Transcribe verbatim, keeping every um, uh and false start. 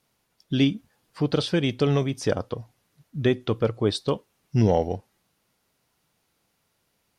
Lì fu trasferito al noviziato, detto per questo "nuovo".